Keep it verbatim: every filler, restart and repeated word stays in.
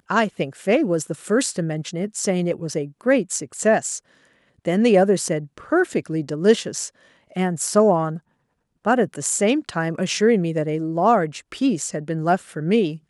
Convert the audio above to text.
I think Faye was the first to mention it, saying it was a great success. Then the other said perfectly delicious, and so on, but at the same time assuring me that a large piece had been left for me.